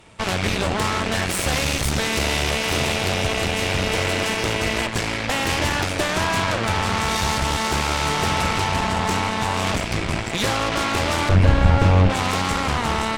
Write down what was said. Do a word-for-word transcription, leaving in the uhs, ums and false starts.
I'll be the one that saves me. And after all, you're my wonder.